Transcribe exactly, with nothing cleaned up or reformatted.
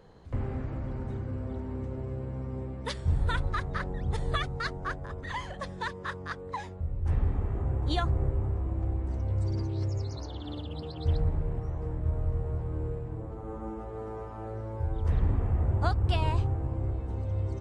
よっ。オッケー。